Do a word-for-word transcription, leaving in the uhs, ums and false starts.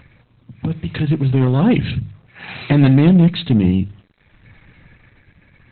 But because it was their life. And the man next to me